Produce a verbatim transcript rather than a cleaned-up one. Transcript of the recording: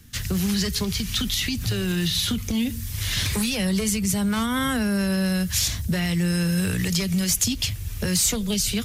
Vous vous êtes senti tout de suite euh, soutenu ? Oui, euh, les examens, euh, bah, le, le diagnostic euh, sur blessure.